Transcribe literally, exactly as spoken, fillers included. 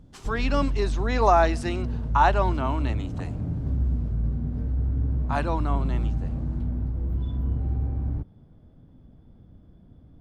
Freedom is realizing I don't own anything. I don't own anything.